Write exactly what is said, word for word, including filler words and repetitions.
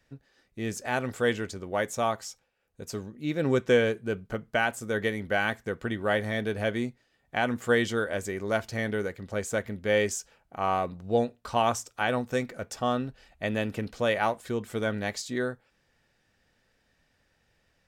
is Adam Frazier to the White Sox. That's a, even with the, the bats that they're getting back, they're pretty right-handed heavy. Adam Frazier as a left-hander that can play second base um, won't cost, I don't think, a ton, and then can play outfield for them next year.